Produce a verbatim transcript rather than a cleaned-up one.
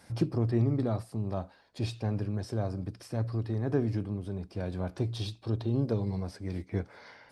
Ki proteinin bile aslında çeşitlendirilmesi lazım. Bitkisel proteine de vücudumuzun ihtiyacı var. Tek çeşit proteinin de olmaması gerekiyor.